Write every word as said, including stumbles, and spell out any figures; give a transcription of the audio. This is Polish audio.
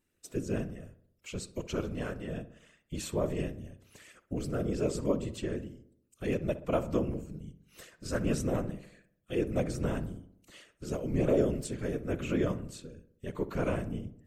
wstydzenie, przez oczernianie i sławienie, uznani za zwodzicieli, a jednak prawdomówni, za nieznanych, a jednak znani, za umierających, a jednak żyjący, jako karani,